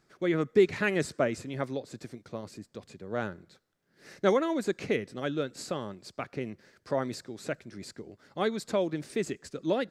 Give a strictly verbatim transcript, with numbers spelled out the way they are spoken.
where you have a big hangar space and you have lots of different classes dotted around. Now, when I was a kid and I learnt science back in primary school, secondary school, I was told in physics that light